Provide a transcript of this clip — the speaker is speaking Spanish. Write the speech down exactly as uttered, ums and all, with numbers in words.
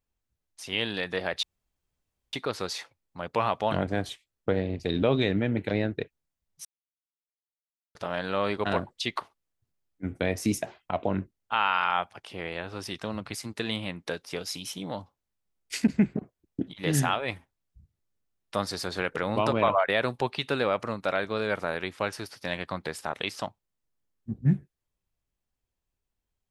Sí, el, el de Hachiko, socio. Voy por Japón. Gracias. Pues el dog, el meme que había antes. También lo digo por Ah, chico. entonces Sisa, Japón. Ah, para que veas, socito, uno que es inteligenticiosísimo y le sabe. Entonces, socio, le Más o pregunto, para menos. variar un poquito, le voy a preguntar algo de verdadero y falso y usted tiene que contestar. ¿Listo? Ujú.